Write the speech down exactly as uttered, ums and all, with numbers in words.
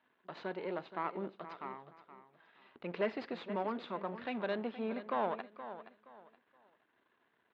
og så er det ellers bare ud og trave. Den klassiske small talk omkring, hvordan det hele går,